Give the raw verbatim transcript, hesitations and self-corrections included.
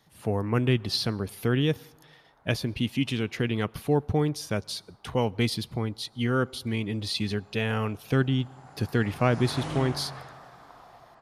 For Monday, December thirtieth, S and P futures are trading up four points. That's twelve basis points. Europe's main indices are down thirty to thirty-five basis points.